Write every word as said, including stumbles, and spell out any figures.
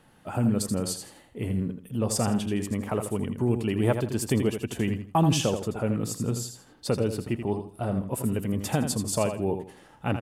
homelessness in Los Angeles and in California broadly, we have to distinguish between unsheltered homelessness, so those are people um, often living in tents on the sidewalk, and